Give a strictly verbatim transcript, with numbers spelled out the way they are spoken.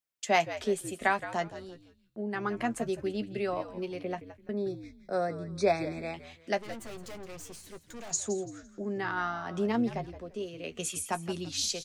Cioè che si tratta di una mancanza di equilibrio nelle relazioni, uhm, di genere. La violenza di genere si struttura su una dinamica di potere che si stabilisce